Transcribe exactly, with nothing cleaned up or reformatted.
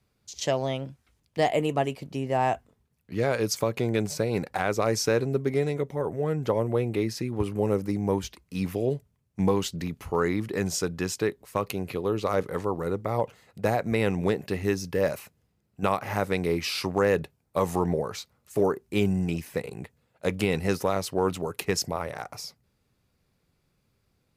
chilling that anybody could do that. Yeah, it's fucking insane. As I said in the beginning of part one, John Wayne Gacy was one of the most evil, most depraved, and sadistic fucking killers I've ever read about. That man went to his death not having a shred of remorse for anything. Again, his last words were, "Kiss my ass."